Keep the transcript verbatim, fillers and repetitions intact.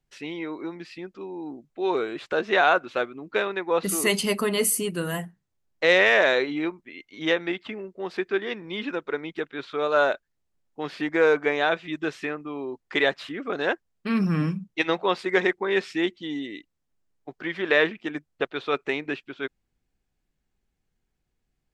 Sim, eu, eu me sinto, pô, extasiado, sabe? Nunca é um Você se negócio. sente reconhecido, né? É, e, eu- e é meio que um conceito alienígena pra mim que a pessoa ela consiga ganhar a vida sendo criativa, né? Uhum. E não consiga reconhecer que o privilégio que, ele, que a pessoa tem das pessoas.